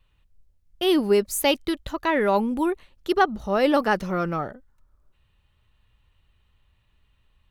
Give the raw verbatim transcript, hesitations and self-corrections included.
এই ৱেবছাইটটোত থকা ৰঙবোৰ কিবা ভয়লগা ধৰণৰ।